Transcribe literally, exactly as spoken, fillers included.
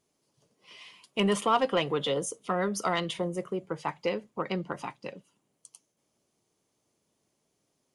In the Slavic languages, verbs are intrinsically perfective or imperfective.